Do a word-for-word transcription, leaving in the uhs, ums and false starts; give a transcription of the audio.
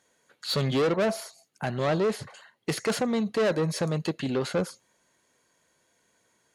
Son hierbas, anuales, escasamente a densamente pilosas.